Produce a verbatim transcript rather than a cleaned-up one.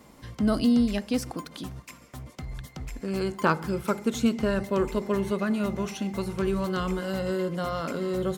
No i jakie skutki? Tak, faktycznie te, to poluzowanie obostrzeń pozwoliło nam na roz